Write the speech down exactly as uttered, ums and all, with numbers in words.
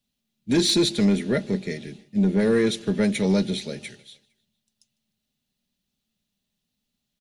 This system is replicated in the various provincial legislatures.